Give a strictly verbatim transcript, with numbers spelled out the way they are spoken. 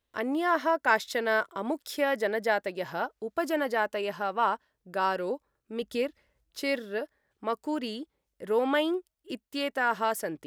अन्याः काश्चन अमुख्य जनजातयः उपजनजातयः वा गारो, मिकिर्, चिर्, मकुरी, रोंमै इत्येताः सन्ति।